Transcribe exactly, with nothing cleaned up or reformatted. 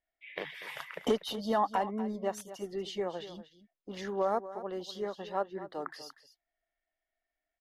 Étudiant à l'université de Géorgie, il joua pour les Georgia Bulldogs.